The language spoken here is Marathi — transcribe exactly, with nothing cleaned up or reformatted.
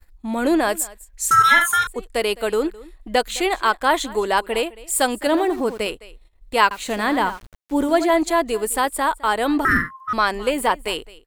म्हणूनच सूर्याचे उत्तरेकडून दक्षिण आकाशगोलाकडे संक्रमण होते त्या क्षणाला पूर्वजांच्या दिवसाचा आरंभ मानले जाते.